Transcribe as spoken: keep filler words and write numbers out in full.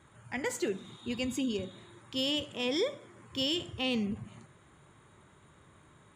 Understood? You can see here K L K N.